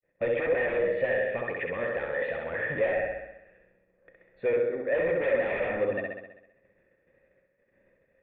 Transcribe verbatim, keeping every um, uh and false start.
I tried to have it set funky commands down there somewhere. Yeah. So as of right now, what I'm looking at